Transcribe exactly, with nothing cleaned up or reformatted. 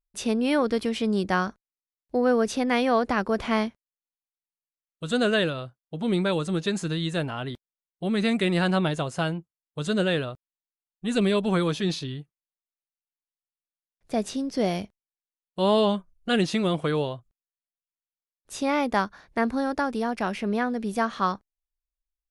前女友的就是你的，我为我前男友打过胎。我真的累了，我不明白我这么坚持的意义在哪里。我每天给你和他买早餐，我真的累了。你怎么又不回我讯息？在亲嘴。哦，那你亲完回我。亲爱的，男朋友到底要找什么样的比较好？